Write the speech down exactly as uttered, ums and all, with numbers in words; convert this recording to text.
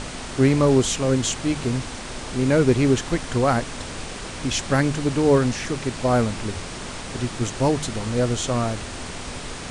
Grimo was slow in speaking. We know that he was quick to act. He sprang to the door and shook it violently, but it was bolted on the other side.